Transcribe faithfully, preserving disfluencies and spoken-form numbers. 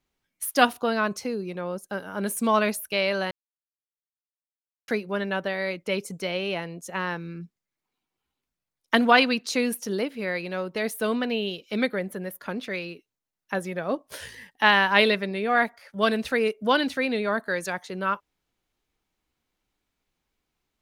stuff going on too, you know, s- uh, on a smaller scale, and treat one another day to day, and um and why we choose to live here. You know, there's so many immigrants in this country, as you know. Uh, I live in New York. One in three, one in three New Yorkers are actually not